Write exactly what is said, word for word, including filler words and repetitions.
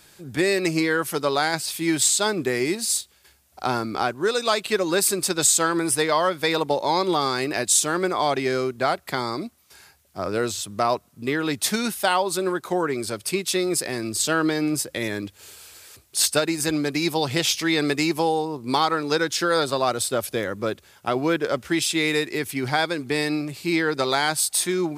been here for the last few Sundays, um, I'd really like you to listen to the sermons. They are available online at sermon audio dot com. Uh, there's about nearly two thousand recordings of teachings and sermons and studies in medieval history and medieval modern literature. There's a lot of stuff there, but I would appreciate it if you haven't been here the last two